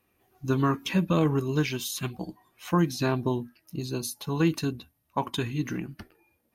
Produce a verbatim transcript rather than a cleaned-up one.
The Merkaba religious symbol, for example, is a stellated octahedron.